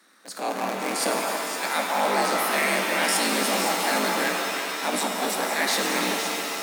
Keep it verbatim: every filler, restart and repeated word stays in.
It's called Halloween. So I'm always a fan. When I see this on my calendar, I was supposed to actually